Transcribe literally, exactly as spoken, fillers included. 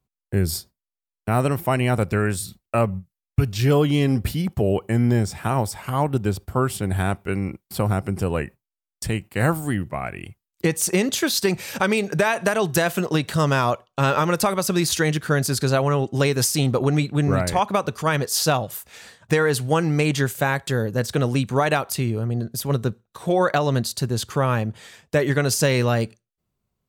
is now that I'm finding out that there's a bajillion people in this house, how did this person happen so happen to like take everybody? It's interesting. I mean, that that'll definitely come out. Uh, I'm going to talk about some of these strange occurrences because I want to lay the scene. But when we when right. we talk about the crime itself, there is one major factor that's going to leap right out to you. I mean, it's one of the core elements to this crime that you're going to say, like,